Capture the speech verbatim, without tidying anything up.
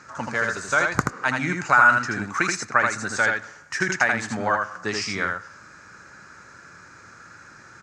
compared to the south, and you plan to increase the price in the south two times more this year.